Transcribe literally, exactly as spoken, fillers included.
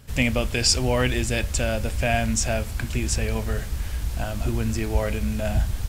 thing about this award is that uh, the fans have complete say over um, who wins the award, and uh,